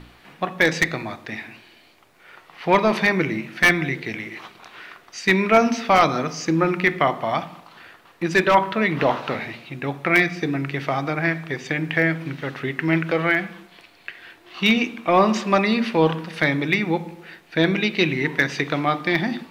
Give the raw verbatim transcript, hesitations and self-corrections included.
और पैसे कमाते हैं। फॉर द फैमिली, फैमिली के लिए। सिमरन्स फादर, सिमरन के पापा, इज ए डॉक्टर, एक डॉक्टर है, ये डॉक्टर हैं। सिमरन के फादर हैं, पेशेंट है, उनका ट्रीटमेंट कर रहे हैं। ही earns money for the family, वो फैमिली के लिए पैसे कमाते हैं।